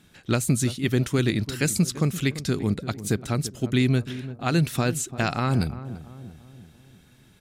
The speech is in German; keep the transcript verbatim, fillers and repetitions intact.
Lassen sich eventuelle Interessenskonflikte und Akzeptanzprobleme allenfalls erahnen.